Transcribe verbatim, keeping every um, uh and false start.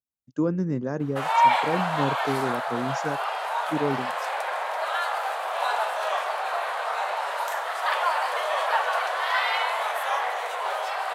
Se sitúan en el área central-norte de la provincia tirolense.